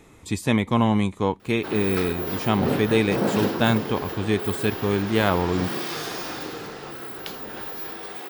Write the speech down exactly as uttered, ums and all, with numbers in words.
sistema economico che eh, diciamo fedele soltanto al cosiddetto cerchio del diavolo.